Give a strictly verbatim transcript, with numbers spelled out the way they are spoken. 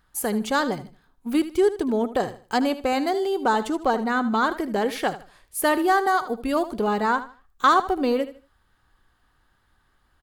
સંચાલન, વિદ્યુત મોટર અને પેનલની બાજુ પરના માર્ગદર્શક સળિયાના ઉપયોગ દ્વારા આપમેળ